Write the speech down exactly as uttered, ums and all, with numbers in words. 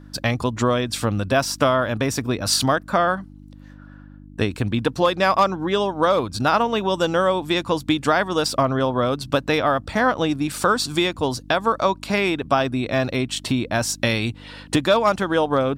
ankle droids from the Death Star, and basically a smart car. They can be deployed now on real roads. Not only will the Neuro vehicles be driverless on real roads, but they are apparently the first vehicles ever okayed by the N H T S A to go onto real roads